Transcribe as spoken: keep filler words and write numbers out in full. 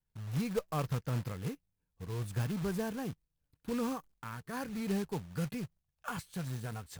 Gig अर्थतन्त्रले रोजगारी बजारलाई पुनः आकार दिइरहेको गति आश्चर्यजनक छ।